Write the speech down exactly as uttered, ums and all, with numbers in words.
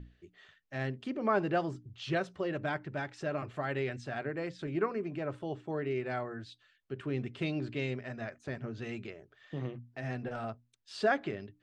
And keep in mind, the Devils just played a back-to-back set on Friday and Saturday, so you don't even get a full forty-eight hours between the Kings game and that San Jose game. Mm-hmm. And uh, second,